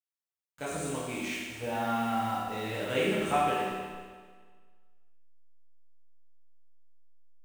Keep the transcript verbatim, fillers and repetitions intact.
ככה זה מרגיש. והרעים הם חאפרים.